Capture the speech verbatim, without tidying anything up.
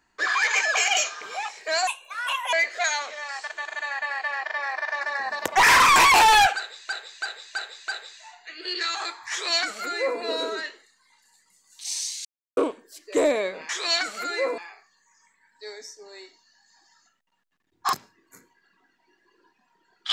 No, of course we won! Scare! Of course we won! Do sleep.